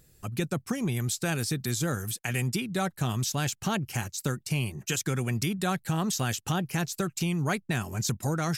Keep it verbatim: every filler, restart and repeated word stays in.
Get the premium status it deserves at Indeed.com slash Podcats13. Just go to Indeed.com slash Podcats13 right now and support our